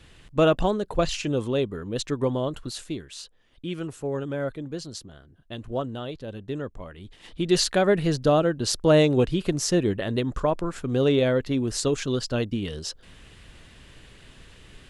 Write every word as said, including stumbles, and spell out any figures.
But upon the question of labor, Mister Grammont was fierce, even for an American businessman, and one night at a dinner party he discovered his daughter displaying what he considered an improper familiarity with socialist ideas.